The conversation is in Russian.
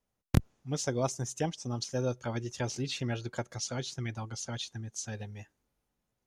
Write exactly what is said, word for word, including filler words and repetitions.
Мы согласны с тем, что нам следует проводить различия между краткосрочными и долгосрочными целями.